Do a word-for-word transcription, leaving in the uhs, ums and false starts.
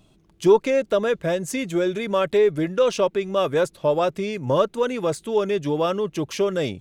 જો કે, તમે ફેન્સી જ્વેલરી માટે વિન્ડો શોપિંગમાં વ્યસ્ત હોવાથી મહત્ત્વની વસ્તુઓને જોવાનું ચૂકશો નહીં.